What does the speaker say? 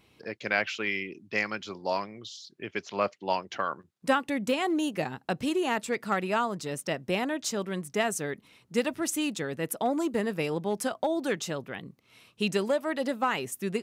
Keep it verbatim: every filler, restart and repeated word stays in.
It can actually damage the lungs if it's left long term. Doctor Dan Miga, a pediatric cardiologist at Banner Children's Desert, did a procedure that's only been available to older children. He delivered a device through the